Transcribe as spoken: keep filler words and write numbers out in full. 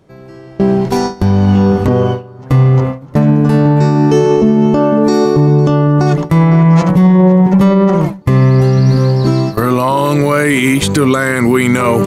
We're a long way east of land we know.